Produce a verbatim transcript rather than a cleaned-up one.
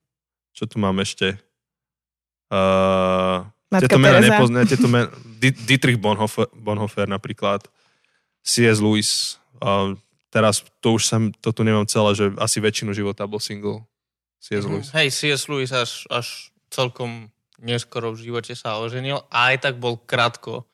Čo tu mám ešte? Uh, tieto mena nepozná, tieto mena, Dietrich Bonhoeffer, Bonhoeffer napríklad, C S. Lewis. Uh, teraz to už sem, to tu nemám celé, že asi väčšinu života bol single. C S. Lewis. Hej, C S. Lewis až, až celkom neskoro v živote sa oženil a aj tak bol krátko